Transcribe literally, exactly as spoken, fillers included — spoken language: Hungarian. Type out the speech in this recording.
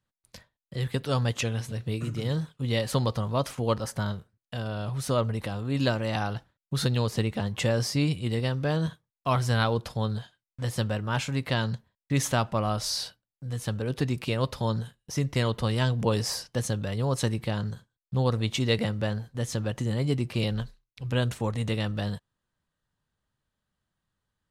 Egyébként olyan meccsek lesznek még idén. Ugye szombaton Watford, aztán uh, huszonharmadikán Villarreal, huszonnyolcadikán Chelsea idegenben, Arsenal otthon december másodikán, Crystal Palace december ötödikén otthon, szintén otthon Young Boys december nyolcadikán, Norwich idegenben december tizenegyedikén, Brentford idegenben